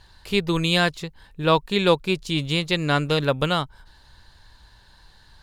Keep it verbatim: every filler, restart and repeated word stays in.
दुनिया च लौह्की-लौह्की चीजें च नंद लब्भना